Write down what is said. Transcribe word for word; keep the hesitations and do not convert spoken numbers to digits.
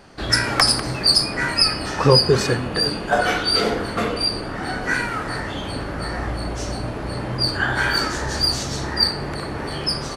Kopi Center.